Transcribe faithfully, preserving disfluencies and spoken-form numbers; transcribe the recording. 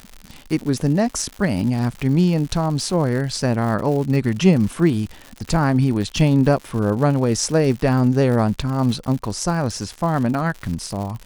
It was the next spring after me and Tom Sawyer set our old nigger Jim free, the time he was chained up for a runaway slave down there on Tom's Uncle Silas's farm in Arkansas.